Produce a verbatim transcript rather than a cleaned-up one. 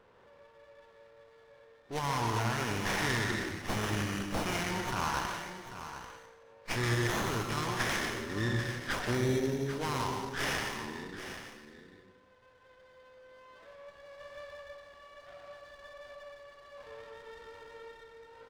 望来是本天海，只似当时初望时。